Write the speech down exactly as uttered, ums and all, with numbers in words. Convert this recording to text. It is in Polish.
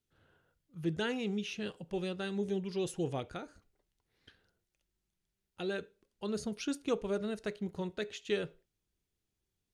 wydaje mi się, opowiadają, mówią dużo o Słowakach, ale one są wszystkie opowiadane w takim kontekście